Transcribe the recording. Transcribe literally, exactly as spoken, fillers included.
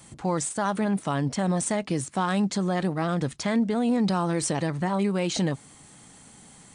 Poor sovereign fund Temasek is vying to let a round of ten billion dollars at a valuation of